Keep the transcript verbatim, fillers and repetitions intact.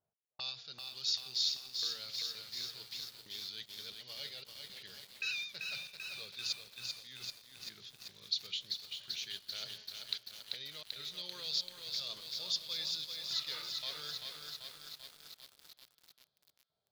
often blissful slumber after a beautiful piece of music, and then oh, I got it up here. So just, just beautiful, beautiful, especially appreciate that. And you know, there's nowhere else to come. Most places just get water.